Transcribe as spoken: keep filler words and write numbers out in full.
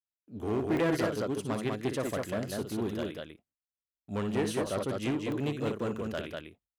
घोव पिड्यार जातकूच मागीर तिच्या फाटल्यान सती वयताली, म्हणजे स्वताचो जीव अग्नीक अर्पण करताली.